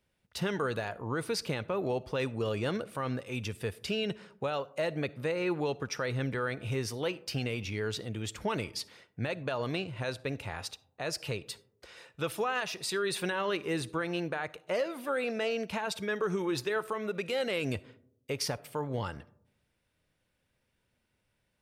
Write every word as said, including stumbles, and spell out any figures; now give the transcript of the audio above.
Timber that Rufus Campa will play William from the age of fifteen, while Ed McVeigh will portray him during his late teenage years into his twenties. Meg Bellamy has been cast as Kate. The Flash series finale is bringing back every main cast member who was there from the beginning, except for one.